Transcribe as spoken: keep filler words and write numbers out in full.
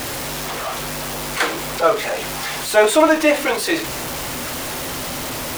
Okay, so some of the differences